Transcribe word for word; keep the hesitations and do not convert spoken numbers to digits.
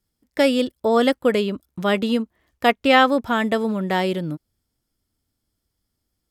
കയ്യിൽ ഓലക്കുടയും വടിയും കട്യാവുഭാണ്ഡവുമുണ്ടായിരുന്നു.